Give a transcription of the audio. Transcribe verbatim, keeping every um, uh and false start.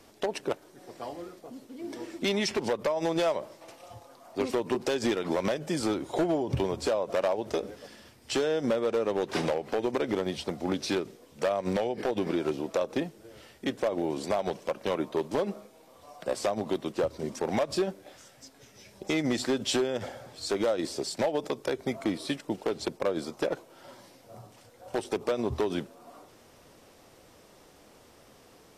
Точка. И нищо фатално няма. Защото тези регламенти за хубавото на цялата работа, че МВР работи много по-добре, гранична полиция дава много по-добри резултати и това го знам от партньорите отвън, не само като тяхна информация. И мисля, че сега и с новата техника и всичко, което се прави за тях, постепенно този